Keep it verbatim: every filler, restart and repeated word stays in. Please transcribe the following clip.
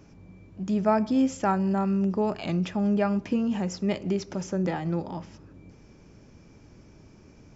Devagi Sanmugam and Chow Yian Ping has met this person that I know of